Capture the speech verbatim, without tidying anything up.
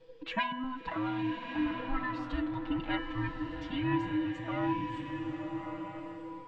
The train moved on, and the porter stood looking after it with tears in his eyes.